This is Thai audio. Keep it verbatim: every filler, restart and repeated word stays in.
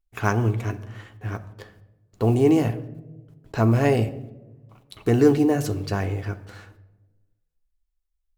ครั้งเหมือนกันนะครับ ตรงนี้เนี่ยทำให้เป็นเรื่องที่น่าสนใจนะครับ